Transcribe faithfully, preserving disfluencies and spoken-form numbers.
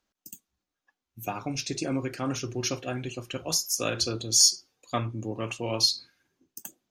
Warum steht die amerikanische Botschaft eigentlich auf der Ostseite des Brandenburger Tors?